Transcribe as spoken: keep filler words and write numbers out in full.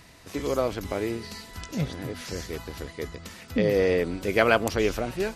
cinco grados en París. Es fresquete, fresquete. Eh, ¿De qué hablamos hoy en Francia?